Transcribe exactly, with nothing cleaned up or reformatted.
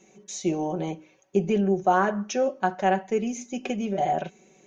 produzione e dell'uvaggio ha caratteristiche diverse.